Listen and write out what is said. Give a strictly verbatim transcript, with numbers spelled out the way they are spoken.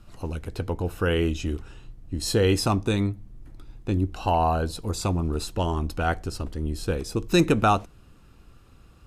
like a typical phrase, you, you say something, then you pause, or someone responds back to something you say. So think about